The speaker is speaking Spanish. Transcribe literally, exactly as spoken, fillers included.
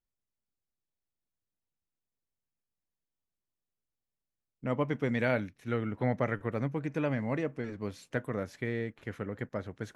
No, papi, pues mira, lo- lo- como para recordar un poquito la memoria, pues vos te acordás que, que fue lo que pasó pues